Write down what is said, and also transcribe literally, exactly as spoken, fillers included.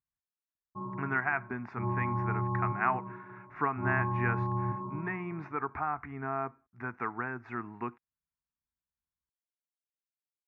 And there have been some things that have come out from that, just names that are popping up that the Reds are looking